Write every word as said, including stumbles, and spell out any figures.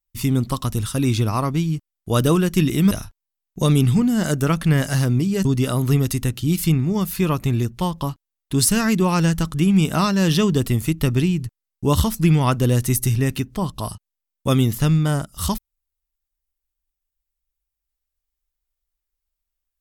في منطقة الخليج العربي ودولة الإمارات. ومن هنا أدركنا أهمية وجود أنظمة تكييف موفرة للطاقة تساعد على تقديم أعلى جودة في التبريد وخفض معدلات استهلاك الطاقة، ومن ثم خفض